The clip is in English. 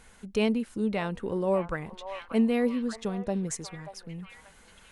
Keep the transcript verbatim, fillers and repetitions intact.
Dandy flew down to a lower branch, and there he was joined by Missus Waxwing.